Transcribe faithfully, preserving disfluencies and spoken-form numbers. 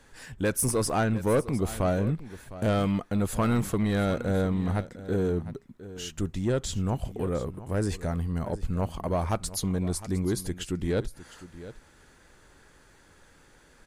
letztens aus allen letztens Wolken aus gefallen. Wolken gefallen. Ähm, eine Freundin von mir ähm, hat äh, studiert noch, oder weiß ich gar nicht mehr, ob noch, aber hat zumindest Linguistik studiert.